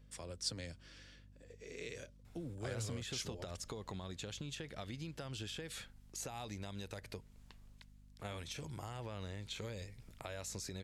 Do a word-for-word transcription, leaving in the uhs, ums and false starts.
falec som je, je uh, a ja som išiel s tou táckou ako malý čašníček a vidím tam, že šéf sáli na mňa takto. A oni, čo máva, ne? Čo je? A ja som si ne...